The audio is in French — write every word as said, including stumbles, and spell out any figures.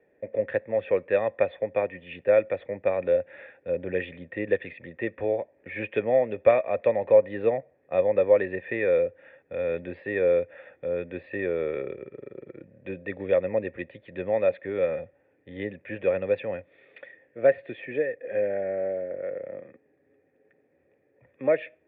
concrètement sur le terrain passeront par du digital, passeront par de, de l'agilité, de la flexibilité pour justement ne pas attendre encore dix ans avant d'avoir les effets euh, euh, de ces, euh, de ces euh, de, des gouvernements, des politiques qui demandent à ce qu'il euh, y ait plus de rénovation. Ouais. Vaste sujet. Euh... Moi, je